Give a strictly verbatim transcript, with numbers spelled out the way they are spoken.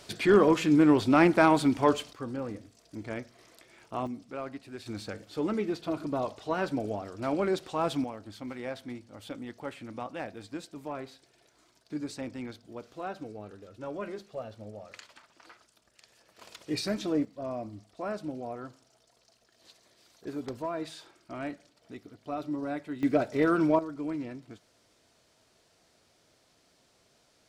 Pure ocean minerals, nine thousand parts per million, okay? Um, but I'll get to this in a second. So let me just talk about plasma water. Now, what is plasma water? Because somebody asked me or sent me a question about that. Does this device do the same thing as what plasma water does? Now, what is plasma water? Essentially, um, plasma water is a device, all right, the plasma reactor. You've got air and water going in.